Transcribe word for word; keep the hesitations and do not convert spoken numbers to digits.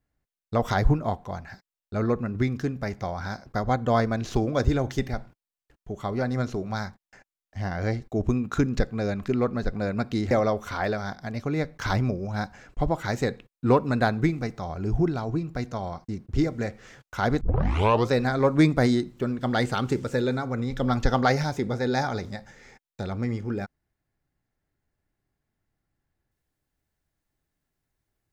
เราขายหุ้นออกก่อนฮะแล้วรถมันวิ่งขึ้นไปต่อฮะแปลว่าดอยมันสูงกว่าที่เราคิดครับภูเขายอดนี้มันสูงมากฮะเฮ้ยกูเพิ่งขึ้นจากเนินขึ้นรถมาจากเนินเมื่อกี้เดี๋ยวเราขายแล้วฮะอันนี้เขาเรียกขายหมูฮะเพราะพอขายเสร็จรถมันดันวิ่งไปต่อหรือหุ้นเราวิ่งไปต่ออีกเพียบเลยขายไปเปอร์เซ็นต์ฮะรถวิ่งไปจนกำไร สามสิบเปอร์เซ็นต์ แล้วนะวันนี้กำลังจะกำไร ห้าสิบเปอร์เซ็นต์ แล้วอะไรเงี้ยแต่เราไม่มีหุ้นแล้ว